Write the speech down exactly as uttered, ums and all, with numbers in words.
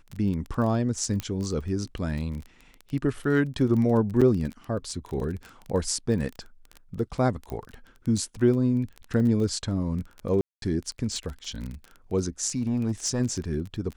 being prime essentials of his playing, he preferred to the more brilliant harpsichord or spinet the clavichord, whose thrilling, tremulous tone, owing to its construction, was exceedingly sensitive to the